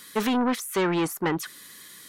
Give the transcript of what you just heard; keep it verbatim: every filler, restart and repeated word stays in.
living with serious mental